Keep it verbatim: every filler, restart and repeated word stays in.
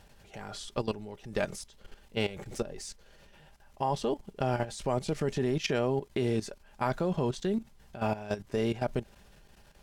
cast a little more condensed and concise. Also, our sponsor for today's show is Akko Hosting. Uh, they happen